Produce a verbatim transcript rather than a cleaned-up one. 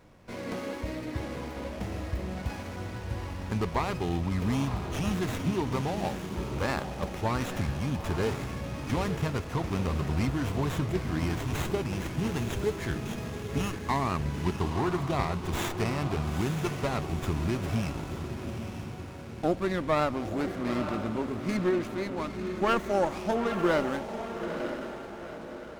In the Bible, we read, Jesus healed them all. That applies to you today. Join Kenneth Copeland on the Believer's Voice of Victory as he studies healing scriptures. Be armed with the Word of God to stand and win the battle to live healed. Open your Bibles with me to the book of Hebrews three one. Wherefore, holy brethren,